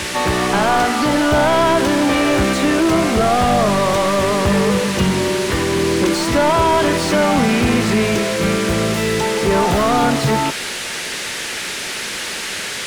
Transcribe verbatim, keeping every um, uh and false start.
I've been loving you too long. It started so easy. You want to